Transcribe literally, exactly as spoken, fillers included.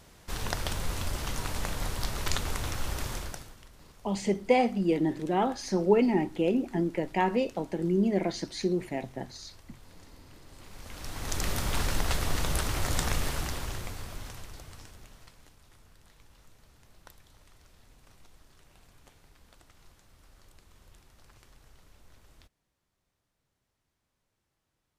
El setè dia natural següent a aquell en què acabe el termini de recepció d'ofertes.